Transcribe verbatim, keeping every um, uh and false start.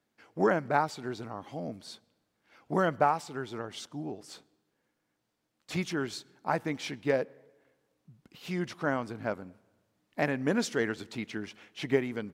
We're ambassadors in our homes. We're ambassadors at our schools. Teachers, I think, should get huge crowns in heaven. And administrators of teachers should get even